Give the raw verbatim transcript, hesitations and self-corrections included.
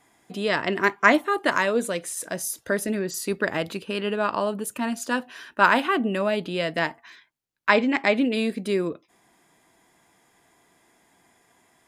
Yeah, and I I thought that I was, like, s a s person who was super educated about all of this kinda stuff, but I had no idea that I didn't I didn't know you could do